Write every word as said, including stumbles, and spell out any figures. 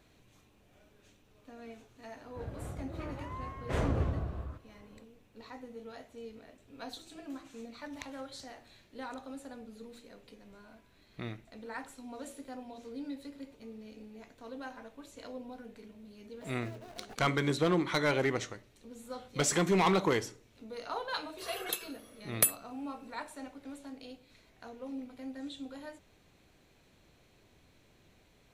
تمام. آه، هو بص كان في دكاتره كويسين جدا يعني لحد دلوقتي، ما- ما شفتش منهم من حد حاجه وحشه ليها علاقه مثلا بظروفي او كده. ما مم. بالعكس هم بس كانوا مغضوضين من فكره ان ان طالبه على كرسي اول مره تجيلهم، هي دي بس مم. ال- كان بالنسبه لهم حاجه غريبه شويه، بالظبط يعني. بس كان في معامله كويسه. ب... اه لا ما فيش اي مشكله يعني. مم. هم بالعكس انا كنت مثلا ايه اقول لهم المكان ده مش مجهز،